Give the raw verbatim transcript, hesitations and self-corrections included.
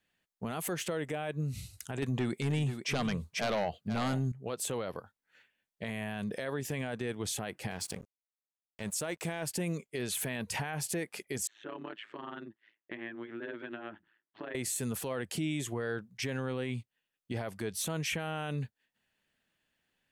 When I first started guiding, I didn't do any do chumming any at all, at none all. whatsoever. And everything I did was sight casting. And sight casting is fantastic. It's so much fun. And we live in a place in the Florida Keys where generally you have good sunshine.